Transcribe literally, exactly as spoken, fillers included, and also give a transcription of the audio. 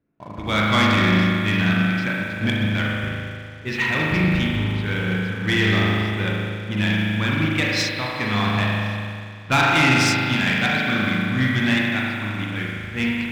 The work I do in um, acceptance commitment therapy is helping people to, to realise that, you know, when we get stuck in our heads, that is, you know, that is when we ruminate, that's when we overthink,